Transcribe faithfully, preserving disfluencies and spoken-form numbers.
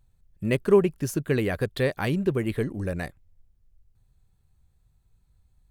Necrotic திசுக்களை அகற்ற ஐந்து வழிகள் உள்ளன.